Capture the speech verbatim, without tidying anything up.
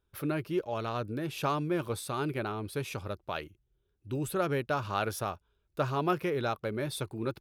ثنیٰ کی اولاد نے شام میں غسان کے نام سے شہرت پائی۔ دوسرا بیٹا حارثہ تہامہ کے علاقے میں سکونت